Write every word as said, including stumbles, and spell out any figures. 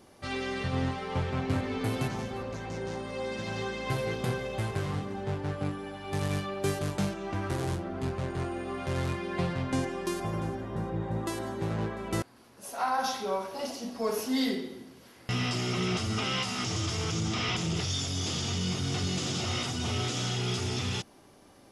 Das Arschloch, nicht die Pussy.